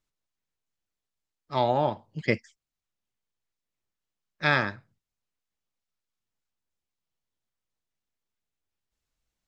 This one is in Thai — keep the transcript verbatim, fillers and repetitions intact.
อ๋อโอเคอ่า